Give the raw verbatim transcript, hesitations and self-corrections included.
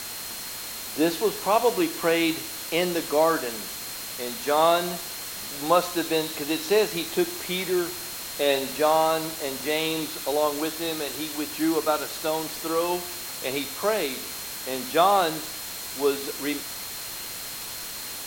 This was probably prayed in the garden. And John must have been, because it says he took Peter and John and James along with him, and he withdrew about a stone's throw, and he prayed. And John was re-